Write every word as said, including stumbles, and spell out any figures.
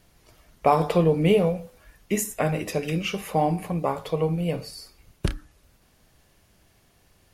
Bartolomeo ist eine italienische Form von Bartholomäus.